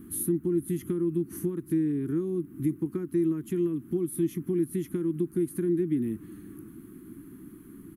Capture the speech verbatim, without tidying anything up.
Sunt polițiști care o duc foarte rău, din păcate la celălalt pol sunt și polițiști care o duc extrem de bine.